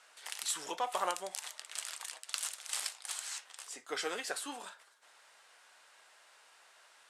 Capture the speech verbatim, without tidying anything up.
Il s'ouvre pas par l'avant. Ces cochonneries, ça s'ouvre.